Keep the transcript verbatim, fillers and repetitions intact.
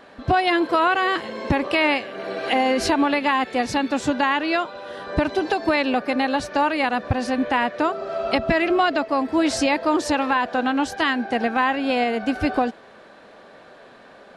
Poi ancora perché eh, siamo legati al Santo Sudario per tutto quello che nella storia ha rappresentato e per il modo con cui si è conservato nonostante le varie difficoltà.